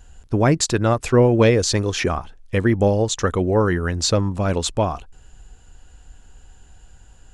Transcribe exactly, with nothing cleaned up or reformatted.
The Whites did not throw away a single shot. Every ball struck a warrior in some vital spot.